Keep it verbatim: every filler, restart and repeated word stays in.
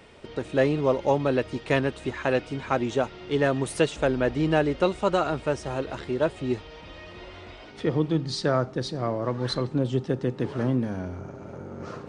الطفلين والأم التي كانت في حالة حرجة إلى مستشفى المدينة لتلفظ أنفاسها الأخيرة فيه. في حدود الساعة التاسعة وربع وصلتنا جثة الطفلين